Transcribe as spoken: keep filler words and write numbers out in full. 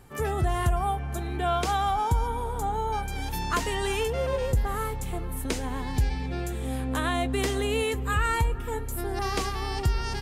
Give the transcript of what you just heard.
Through that open door, I believe I can fly. I believe I can fly.